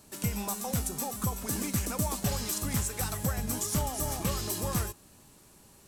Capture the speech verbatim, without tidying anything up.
Gave my own to hook up with me. Now I'm on your screens. I got a brand new song. Learn the word.